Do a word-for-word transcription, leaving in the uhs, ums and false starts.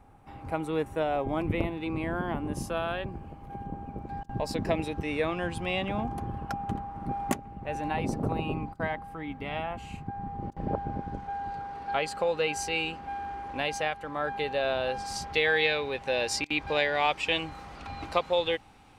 Comes with uh, one vanity mirror on this side. Also comes with the owner's manual. Has a nice clean crack-free dash. Ice cold A C. Nice aftermarket uh, stereo with a C D player option. Cup holder.